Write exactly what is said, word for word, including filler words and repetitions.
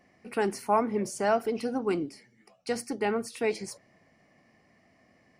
He would transform himself into the wind, just to demonstrate his